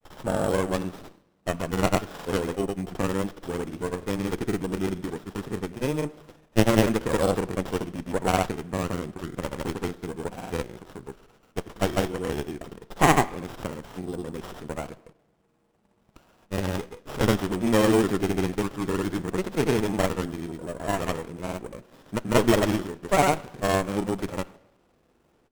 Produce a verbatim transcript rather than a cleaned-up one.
smaller ones have not necessarily open tournaments where you are only limited to a specific game, and there are also potentially be rapid tournaments for example, to the last game, so the fight way to the top and it's kind of elimination bracket. And essentially, we know they're getting those who are going to participate in modern music in that way. Not be able to use it for that, um, and we'll get